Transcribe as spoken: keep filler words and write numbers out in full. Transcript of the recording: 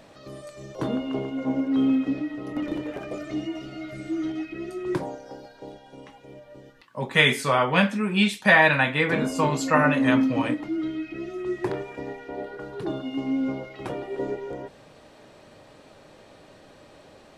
Okay, so I went through each pad and I gave it its own start and end point.